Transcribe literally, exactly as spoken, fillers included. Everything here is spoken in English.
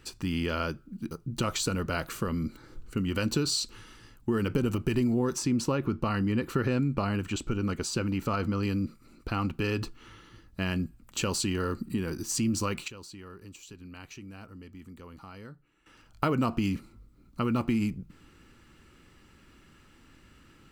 the uh, Dutch center back from from Juventus. We're in a bit of a bidding war, it seems like, with Bayern Munich for him. Bayern have just put in like a seventy-five million pound bid, and Chelsea are, you know, it seems like Chelsea are interested in matching that or maybe even going higher. I would not be, I would not be